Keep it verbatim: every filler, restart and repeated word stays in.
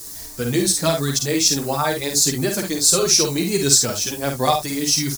The news coverage nationwide and significant social media discussion have brought the issue